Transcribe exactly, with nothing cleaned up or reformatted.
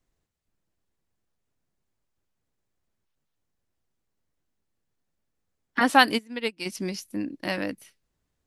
Ha, sen İzmir'e geçmiştin. Evet.